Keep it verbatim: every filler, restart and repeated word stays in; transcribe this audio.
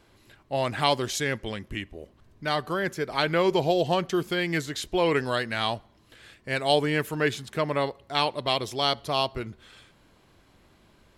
on how they're sampling people. Now, granted, I know the whole Hunter thing is exploding right now, and all the information's coming out about his laptop and